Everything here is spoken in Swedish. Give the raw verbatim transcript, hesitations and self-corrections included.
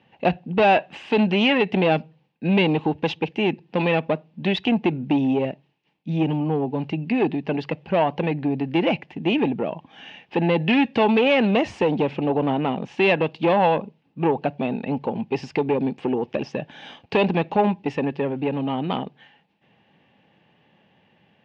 Att börja fundera lite mer människoperspektiv. De menar på att du ska inte be genom någon till Gud, utan du ska prata med Gud direkt. Det är väl bra. För när du tar med en messenger från någon annan, ser du att jag har bråkat med en, en kompis och ska be om min förlåtelse. Ta inte med kompisen utan jag vill be någon annan.